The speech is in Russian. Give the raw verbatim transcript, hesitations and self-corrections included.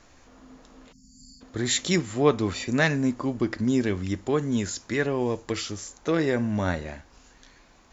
прыжки в воду финальный кубок мира в японии с первого по шестое мая